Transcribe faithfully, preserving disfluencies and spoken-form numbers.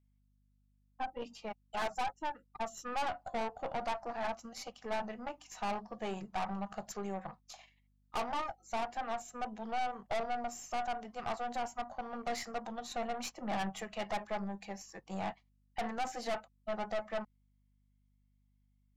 Tabii ki. Ya zaten aslında korku odaklı hayatını şekillendirmek sağlıklı değil. Ben buna katılıyorum. Ama zaten aslında bunun olmaması zaten dediğim az önce aslında konunun başında bunu söylemiştim yani Türkiye deprem ülkesi diye. Hani nasıl Japonya'da deprem